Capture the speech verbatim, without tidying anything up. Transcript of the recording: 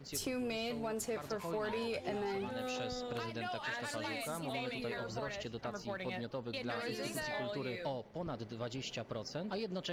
Two mid, one's hit for forty, and then... przez prezydenta Krzysztofa Żuka. Mówimy tutaj o wzroście dotacji podmiotowych dla instytucji kultury o ponad dwadzieścia procent, a jednocześnie